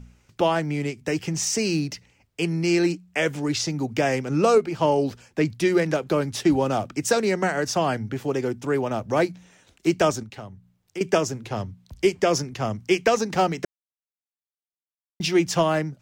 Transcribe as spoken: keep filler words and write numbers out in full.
Bayern Munich, they concede in nearly every single game. And lo and behold, they do end up going two one up. It's only a matter of time before they go three one up, right? It doesn't come. It doesn't come. It doesn't come. It doesn't come. It doesn't. Injury time.